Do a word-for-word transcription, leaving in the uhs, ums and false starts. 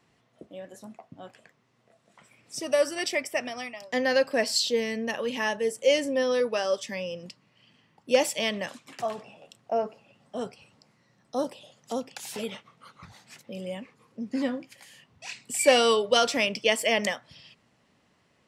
You want this one? Okay. So those are the tricks that Miller knows. Another question that we have is, is Miller well trained? Yes and no. Okay. Okay. Okay. Okay. Okay. Lay down. Lay down. No. So, well trained, yes and no.